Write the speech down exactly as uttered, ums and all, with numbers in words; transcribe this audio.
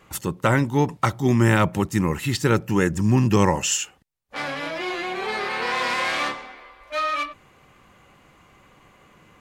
Αυτό το τάγκο ακούμε από την ορχήστρα του Εντμούντο Ρος.